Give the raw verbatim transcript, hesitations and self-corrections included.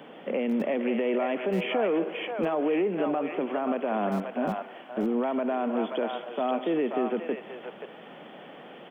in everyday life and show. Now, we're in the month of Ramadan. Huh? Ramadan has just started. It is a